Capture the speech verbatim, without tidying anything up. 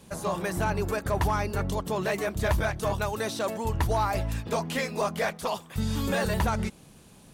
Mezani weka wine na toto lenye mtepeto, na unesha rude boy ndo king wa ghetto. Mele tagi